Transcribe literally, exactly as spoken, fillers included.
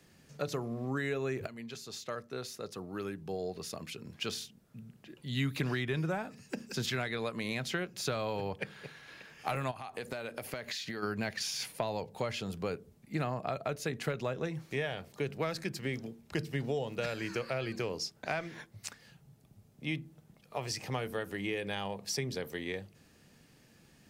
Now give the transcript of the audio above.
That's a really, I mean, just to start this, that's a really bold assumption. Just, you can read into that since you're not going to let me answer it. So I don't know how, if that affects your next follow-up questions, but, you know, I, I'd say tread lightly. Yeah, good. Well, it's good to be good to be warned early do, early doors. Um, you obviously come over every year now. It seems every year.